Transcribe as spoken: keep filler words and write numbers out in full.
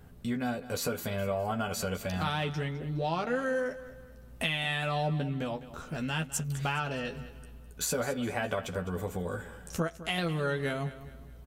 You're not a soda fan at all. I'm not a soda fan. I drink water and almond milk, and that's about it. So have you had Doctor Pepper before? Forever ago.